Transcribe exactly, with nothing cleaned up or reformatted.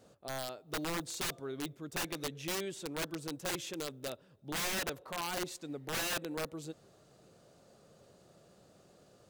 uh, the Lord's Supper. We'd partake of the juice in representation of the blood of Christ and the bread in representation